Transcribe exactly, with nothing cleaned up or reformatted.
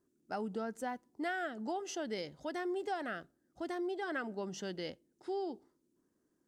و او داد زد نه گم شده. خودم میدانم. خودم میدانم گم شده. کو؟